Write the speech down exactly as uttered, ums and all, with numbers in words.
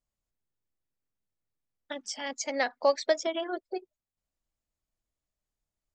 আচ্ছা আচ্ছা, না কক্সবাজারে হচ্ছে।